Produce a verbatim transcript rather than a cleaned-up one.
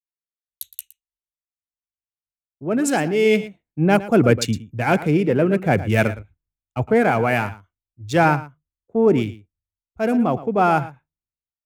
Wani zane na kwalbati da aka yi da launuka biyar. Akwai rawaya, ja, kore, farin makuba